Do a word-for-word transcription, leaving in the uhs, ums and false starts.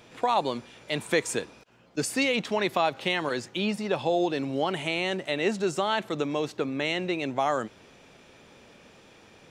problem and fix it. The C A twenty-five camera is easy to hold in one hand and is designed for the most demanding environment.